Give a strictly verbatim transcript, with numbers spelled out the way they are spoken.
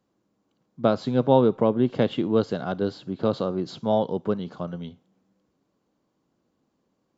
but Singapore will probably catch it worse than others because of its small open economy